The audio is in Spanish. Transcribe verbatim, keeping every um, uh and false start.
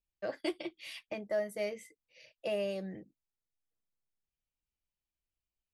Entonces, em,